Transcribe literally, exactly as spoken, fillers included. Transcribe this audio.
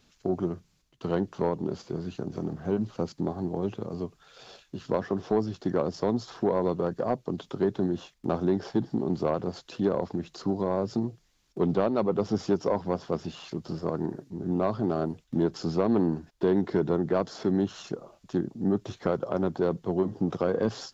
Vogel gedrängt worden ist, der sich an seinem Helm festmachen wollte. Also ich war schon vorsichtiger als sonst, fuhr aber bergab und drehte mich nach links hinten und sah das Tier auf mich zurasen. Und dann, aber das ist jetzt auch was, was ich sozusagen im Nachhinein mir zusammen denke, dann gab es für mich die Möglichkeit, einer der berühmten drei Fs